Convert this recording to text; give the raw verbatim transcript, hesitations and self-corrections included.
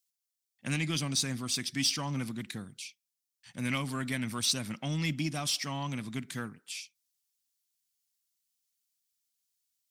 And then he goes on to say in verse six, be strong and of a good courage. And then over again in verse seven, only be thou strong and of a good courage.